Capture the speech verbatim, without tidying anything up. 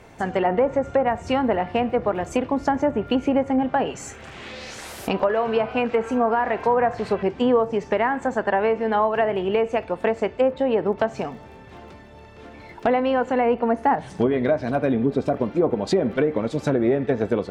ante la desesperación de la gente por las circunstancias difíciles en el país. En Colombia, gente sin hogar recobra sus objetivos y esperanzas a través de una obra de la iglesia que ofrece techo y educación. Hola amigos, hola Eddie, ¿cómo estás? Muy bien, gracias Natalie, un gusto estar contigo como siempre y con esos televidentes desde los